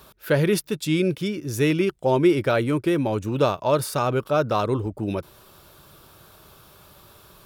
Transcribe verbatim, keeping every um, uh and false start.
فہرست چین کی ذیلی قومی اکائیوں کے موجودہ اور سابقہ دار الحکومت